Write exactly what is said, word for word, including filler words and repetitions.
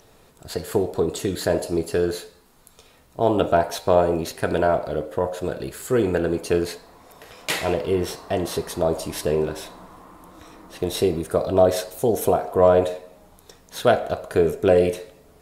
I say four point two centimeters. On the back spine he's coming out at approximately three millimeters, and it is N six ninety stainless. As you can see, we've got a nice full flat grind, swept up curved blade,